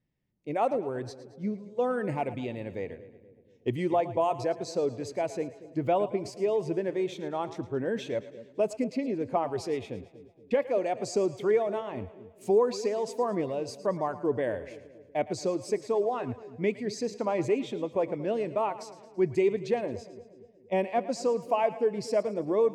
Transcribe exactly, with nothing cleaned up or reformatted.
In other words, you learn how to be an innovator. If you like Bob's episode discussing developing skills of innovation and entrepreneurship, let's continue the conversation. Check out episode three oh nine, Four Sales Formulas from Mark Roberge. Episode six oh one, Make Your Systemization Look Like a Million Bucks with David Jennes. And episode five thirty-seven, The Road